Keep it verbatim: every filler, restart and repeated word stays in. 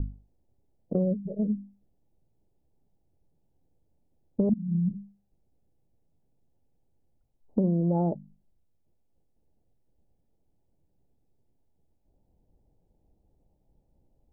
Uhum. Uhum. Sim, na-